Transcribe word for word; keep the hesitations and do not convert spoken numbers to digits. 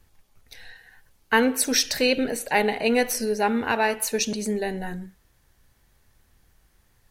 Anzustreben ist eine enge Zusammenarbeit zwischen diesen Ländern.